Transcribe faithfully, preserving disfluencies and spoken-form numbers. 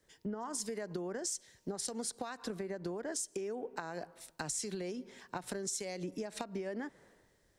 Nós, vereadoras, nós somos quatro vereadoras, eu, a, a Cirlei, a Franciele e a Fabiana.